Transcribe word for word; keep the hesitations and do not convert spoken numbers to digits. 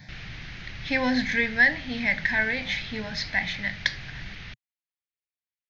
He was driven, he had courage, he was passionate.